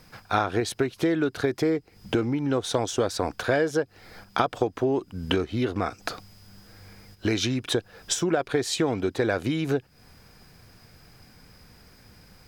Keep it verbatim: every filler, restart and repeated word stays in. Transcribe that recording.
a respecté le traité de mille neuf cent soixante-treize à propos de Hirmant. L'Égypte, sous la pression de Tel Aviv,